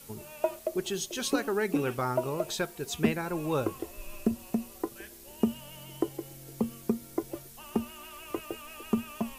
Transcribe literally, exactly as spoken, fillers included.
which is just like a regular bongo except it's made out of wood.